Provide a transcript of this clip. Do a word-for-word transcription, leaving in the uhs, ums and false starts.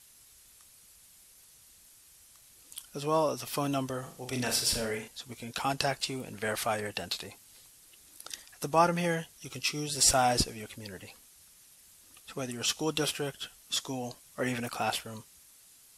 as well as a phone number will be necessary so we can contact you and verify your identity. At the bottom here, you can choose the size of your community. So whether you're a school district, school, or even a classroom,